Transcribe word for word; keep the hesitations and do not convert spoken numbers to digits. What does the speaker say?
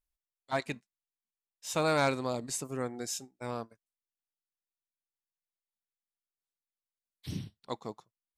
Belki sana verdim abi. Bir sıfır öndesin. Devam et. Oku oku.